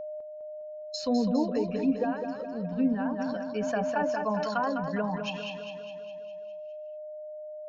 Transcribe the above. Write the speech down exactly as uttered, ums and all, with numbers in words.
Son dos est grisâtre ou brunâtre et sa face ventrale blanche.